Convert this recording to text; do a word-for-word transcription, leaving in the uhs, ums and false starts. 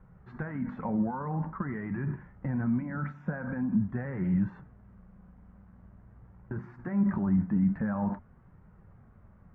states a world created in a mere seven days, distinctly detailed